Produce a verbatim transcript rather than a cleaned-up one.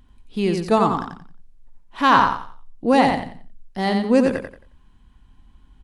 He is gone. How, when, and whither?